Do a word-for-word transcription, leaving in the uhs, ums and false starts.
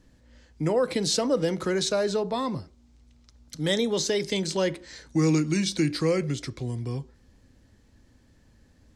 Nor can some of them criticize Obama. Many will say things like, well, at least they tried, Mister Palumbo.